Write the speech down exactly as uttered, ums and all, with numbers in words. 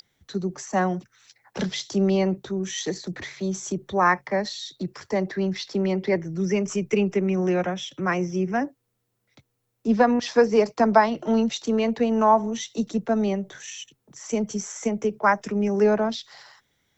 tudo o que são revestimentos, superfície, placas, e portanto o investimento é de duzentos e trinta mil euros mais I V A. E vamos fazer também um investimento em novos equipamentos de cento e sessenta e quatro mil euros,